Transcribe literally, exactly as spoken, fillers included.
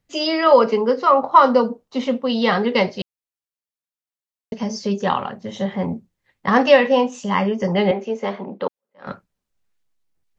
肌肉，整个状况都就是不一样，就感觉开始睡觉了，就是很，然后第二天起来就整个人精神很多。这样